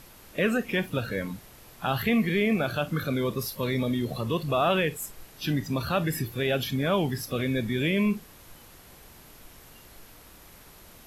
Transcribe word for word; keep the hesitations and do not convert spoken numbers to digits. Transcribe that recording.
איזה כיף לכם. האחים גרין, אחת מחנויות הספרים המיוחדות בארץ, שמתמחה בספרי יד שנייה ובספרים נדירים,